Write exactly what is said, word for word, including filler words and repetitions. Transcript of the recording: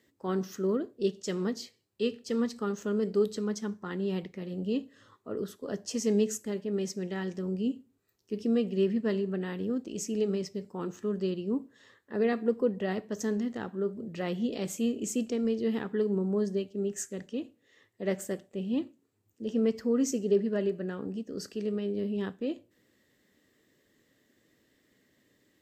Cornflour एक चम्मच, एक चम्मच कॉर्नफ्लोर में दो चम्मच हम पानी ऐड करेंगे और उसको अच्छे से मिक्स करके मैं इसमें डाल दूँगी। क्योंकि मैं ग्रेवी वाली बना रही हूँ तो इसीलिए मैं इसमें कॉर्नफ्लोर दे रही हूँ। अगर आप लोग को ड्राई पसंद है तो आप लोग ड्राई ही ऐसी इसी टाइम में जो है आप लोग मोमोज़ दे के मिक्स करके रख सकते हैं। लेकिन मैं थोड़ी सी ग्रेवी वाली बनाऊँगी तो उसके लिए मैं जो है यहाँ पे